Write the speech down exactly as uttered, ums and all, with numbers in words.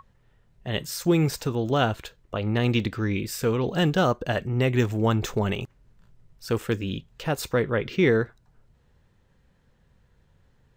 and it swings to the left by ninety degrees, so it'll end up at negative one twenty. So for the cat sprite right here,